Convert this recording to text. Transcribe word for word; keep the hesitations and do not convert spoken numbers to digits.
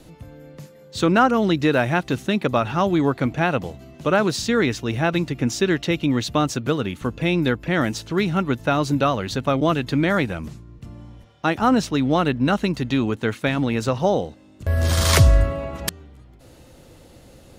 So not only did I have to think about how we were compatible, but I was seriously having to consider taking responsibility for paying their parents three hundred thousand dollars if I wanted to marry them. I honestly wanted nothing to do with their family as a whole.